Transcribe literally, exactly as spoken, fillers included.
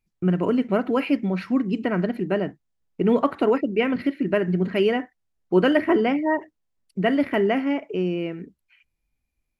ما انا بقول لك مرات واحد مشهور جدا عندنا في البلد، ان هو اكتر واحد بيعمل خير في البلد، انت متخيله؟ وده اللي خلاها، ده اللي خلاها إيه،